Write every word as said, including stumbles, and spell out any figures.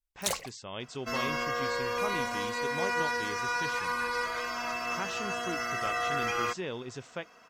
pesticides or by introducing honeybees that might not be as efficient. Passion fruit production in Brazil is affected